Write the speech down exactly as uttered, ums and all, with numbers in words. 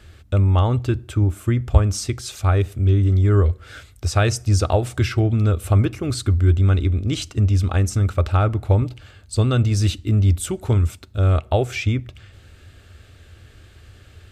amounted to three point six five million euro. Das heißt, diese aufgeschobene Vermittlungsgebühr, die man eben nicht in diesem einzelnen Quartal bekommt, sondern die sich in die Zukunft äh, aufschiebt,